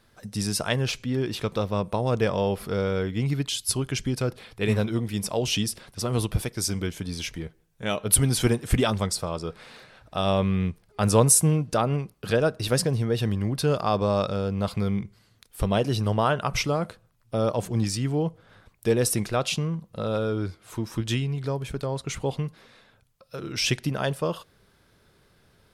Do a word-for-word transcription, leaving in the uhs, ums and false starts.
dieses eine Spiel, ich glaube, da war Bauer, der auf äh, Ginkiewicz zurückgespielt hat, der den dann irgendwie ins Ausschießt. Das war einfach so ein perfektes Sinnbild für dieses Spiel. Ja. Zumindest für, den, für die Anfangsphase. Ähm, ansonsten dann relativ, ich weiß gar nicht in welcher Minute, aber äh, nach einem vermeintlichen normalen Abschlag äh, auf Unisivo, der lässt ihn klatschen, äh, Fulgini, glaube ich, wird da ausgesprochen, äh, schickt ihn einfach.